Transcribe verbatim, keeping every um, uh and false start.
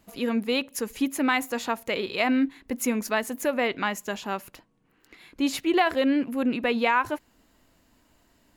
auf ihrem Weg zur Vizemeisterschaft der E M bzw. zur Weltmeisterschaft. Die Spielerinnen wurden über Jahre